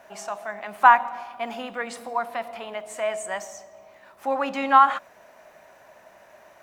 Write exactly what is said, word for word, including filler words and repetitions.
we suffer. In fact, in Hebrews four fifteen it says this, "For we do not